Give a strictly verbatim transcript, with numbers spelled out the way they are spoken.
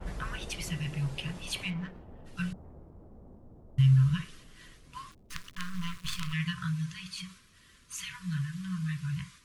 Ama hiçbir sebebi yokken hiçbirinden önemliyorlar. Bu tıptan ve bir şeylerden anladığı için serumların normal böyle